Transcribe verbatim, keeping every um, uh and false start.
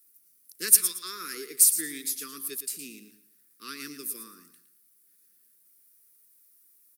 That's how I experienced John fifteen. I am the vine.